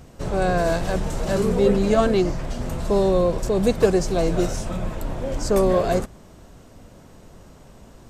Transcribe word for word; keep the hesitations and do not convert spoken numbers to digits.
Uh, I've, I've been yearning for, for victories like this. So I